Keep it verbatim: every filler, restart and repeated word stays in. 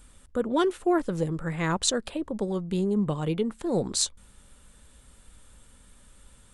but one-fourth of them, perhaps, are capable of being embodied in films.